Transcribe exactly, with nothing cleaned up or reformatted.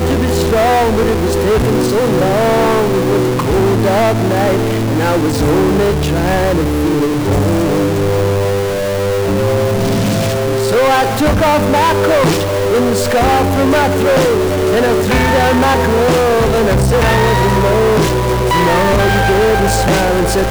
to be strong, but it was taking so long. It was a cold dark night, and I was only trying to feel home. So I took off my coat and the scarf from my throat, and I threw down my glove and I said I was alone. And all you did was smile and said,